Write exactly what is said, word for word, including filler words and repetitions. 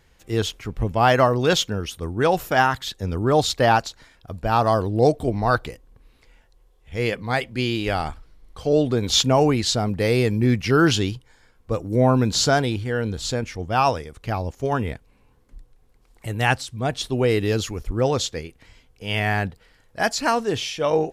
is to provide our listeners the real facts and the real stats about our local market. Hey, it might be uh, cold and snowy someday in New Jersey, but warm and sunny here in the Central Valley of California. And that's much the way it is with real estate. And that's how this show